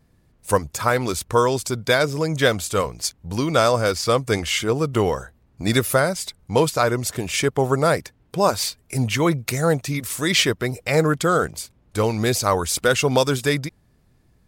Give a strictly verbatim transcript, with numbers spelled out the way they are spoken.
From timeless pearls to dazzling gemstones, Blue Nile has something she'll adore. Need it fast? Most items can ship overnight. Plus, enjoy guaranteed free shipping and returns. Don't miss our special Mother's Day deal.